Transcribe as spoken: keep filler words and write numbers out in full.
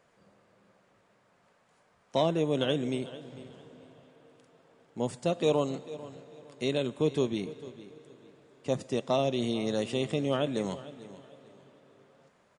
طالب العلم مفتقر إلى الكتب كافتقاره إلى شيخ يعلمه،